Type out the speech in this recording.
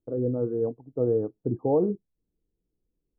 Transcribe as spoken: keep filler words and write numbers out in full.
relleno de un poquito de frijol,